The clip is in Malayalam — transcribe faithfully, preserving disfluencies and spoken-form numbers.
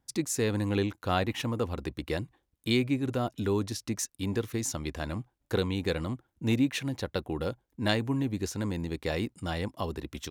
ലോജിസ്റ്റിക്സ് സേവനങ്ങളിൽ കാര്യക്ഷമത വർധിപ്പിക്കാൻ ഏകീകൃത ലോജിസ്റ്റിക്സ് ഇന്റർഫേസ് സംവിധാനം, ക്രമീകരണം, നിരീക്ഷണ ചട്ടക്കൂട്, നൈപുണ്യ വികസനം എന്നിവയ്ക്കായി നയം അവതരിപ്പിച്ചു.